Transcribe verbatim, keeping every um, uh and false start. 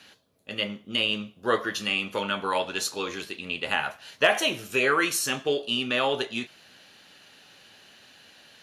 and then name, brokerage name, phone number, all the disclosures that you need to have. That's a very simple email that you